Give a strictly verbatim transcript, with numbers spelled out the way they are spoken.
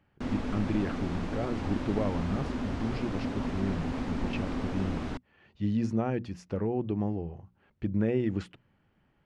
від Андрія Хлебника згуртувала нас у дуже важку хвилину на початку війни. Її знають від старого до малого. Під неї виступають